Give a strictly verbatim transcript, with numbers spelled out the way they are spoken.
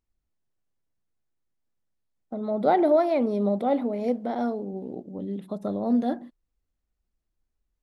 الموضوع اللي هو يعني موضوع الهوايات بقى و- والفصلان ده